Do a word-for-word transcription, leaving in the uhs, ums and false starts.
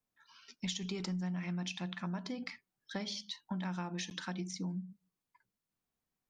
Er studierte in seiner Heimatstadt Grammatik, Recht und arabische Tradition.